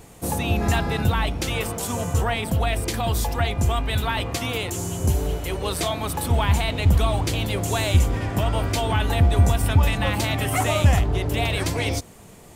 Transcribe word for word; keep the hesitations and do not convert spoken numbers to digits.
Seen nothing like this. Two brains, West Coast, straight bumping like this. It was almost two, I had to go anyway. But before I left, it was something I had to say. Your daddy rich.